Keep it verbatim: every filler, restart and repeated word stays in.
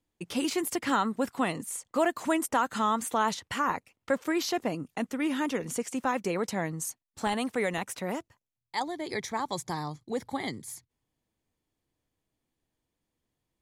Vacations to come with Quince. Go to quince.com slash pack for free shipping and three sixty-five day returns. Planning for your next trip? Elevate your travel style with Quince.